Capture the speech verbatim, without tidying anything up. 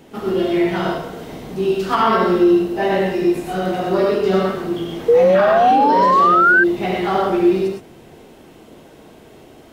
including your health, the commonly benefits of avoiding junk food, and how eating less junk food can help reduce